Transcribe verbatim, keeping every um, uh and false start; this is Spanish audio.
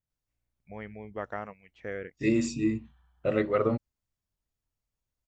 Muy, muy bacano, muy chévere. Sí, sí, te recuerdo.